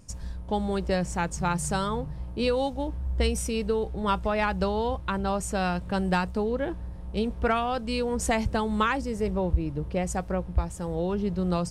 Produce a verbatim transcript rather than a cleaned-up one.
com muita satisfação. E Hugo tem sido um apoiador à nossa candidatura em prol de um sertão mais desenvolvido, que é essa preocupação hoje do nosso